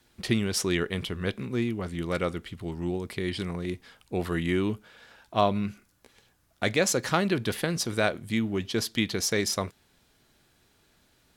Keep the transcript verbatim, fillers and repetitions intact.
continuously or intermittently, whether you let other people rule occasionally over you. Um, I guess a kind of defense of that view would just be to say something